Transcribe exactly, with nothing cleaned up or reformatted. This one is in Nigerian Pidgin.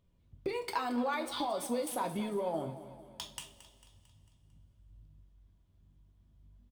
Pink and white horse wey sabi run.